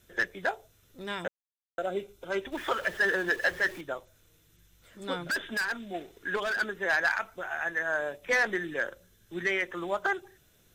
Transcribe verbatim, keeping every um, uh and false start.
الاساتذه نعم راه راه يتوصل الاساتذه نعم باش نعموا اللغه الامازيغيه على على كامل ولايات الوطن.